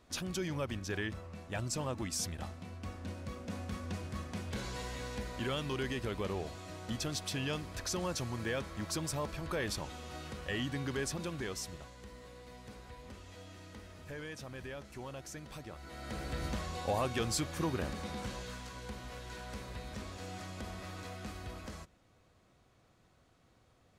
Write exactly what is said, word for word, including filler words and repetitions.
창조융합 인재를 양성하고 있습니다. 이러한 노력의 결과로 이천십칠 년 특성화 전문대학 육성사업 평가에서 에이 등급에 선정되었습니다. 해외 자매대학 교환학생 파견, 어학연수 프로그램,